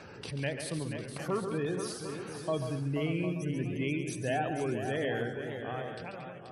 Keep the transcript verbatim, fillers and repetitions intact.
connect some of the purpose of the names and the dates that were there. Uh,